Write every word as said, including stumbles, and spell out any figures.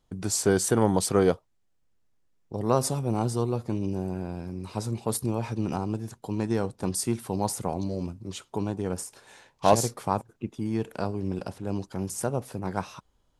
الس- السينما المصرية. والله يا صاحبي، انا عايز اقول لك ان ان حسن حسني واحد من اعمدة الكوميديا والتمثيل في مصر عموما، مش الكوميديا بس. حصل. شارك في عدد كتير قوي من الافلام وكان السبب في نجاحها.